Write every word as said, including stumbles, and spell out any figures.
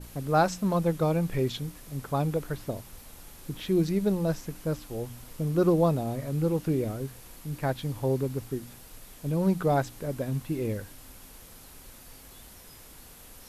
At last the mother got impatient and climbed up herself, but she was even less successful than Little One-Eye and Little Three-Eyes in catching hold of the fruit, and only grasped at the empty air.